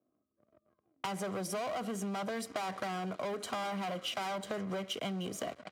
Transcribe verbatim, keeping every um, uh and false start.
As a result of his mother's background, Otar had a childhood rich in music.